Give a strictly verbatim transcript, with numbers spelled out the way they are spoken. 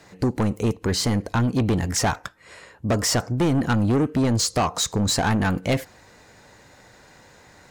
two point eight percent ang ibinagsak. Bagsak din ang European stocks kung saan ang F